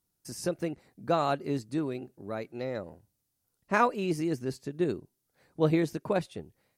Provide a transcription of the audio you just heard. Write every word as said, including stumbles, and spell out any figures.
This is something God is doing right now. How easy is this to do? Well, here's the question.